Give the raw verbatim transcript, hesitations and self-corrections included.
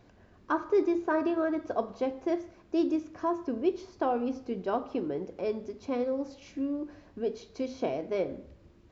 after deciding on its objectives they discussed which stories to document and the channels through which to share them